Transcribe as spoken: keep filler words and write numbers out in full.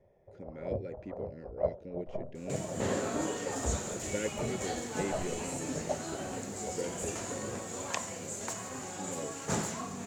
come out, like people aren't rocking what you're doing. The fact that there's A B O remains, you know,